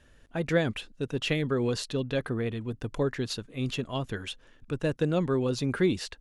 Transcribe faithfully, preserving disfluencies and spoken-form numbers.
I dreamt that the chamber was still decorated with the portraits of ancient authors, but that the number was increased.